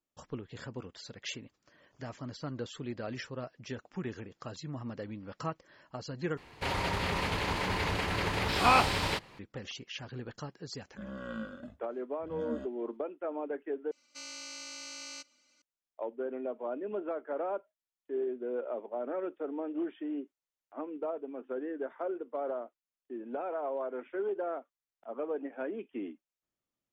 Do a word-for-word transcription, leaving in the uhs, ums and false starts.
خپلو کې خبرو ته سره کښیني. د افغانستان د سولې د عالي شورا جګپوړي غړي قاضي محمد امین وقات ازادي راډیو پیل شي. ښاغلي وقات زیاته طالبانو د اوربند آماده کېدل او بین الافغاني مذاکرات چې د افغانانو ترمنځ وشي هم دا د مسلې د حل لپاره لاره هواره شوې ده هغه به نهایي کړي.